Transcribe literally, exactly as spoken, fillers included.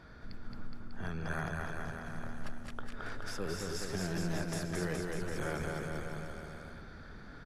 And uh, so this is kind of that spirit. Uh,